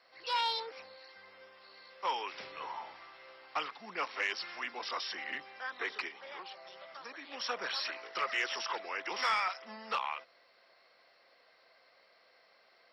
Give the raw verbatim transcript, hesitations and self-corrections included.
James. Oh, no. ¿Alguna vez fuimos así? ¿Pequeños? Debimos haber sido traviesos como ellos. Ah, no.